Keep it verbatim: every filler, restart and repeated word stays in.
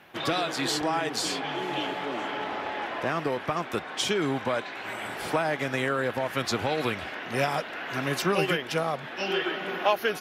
He does. He slides down to about the two, but flag in the area of offensive holding. Yeah, I mean, it's really holding. Good job. Holding. Offense.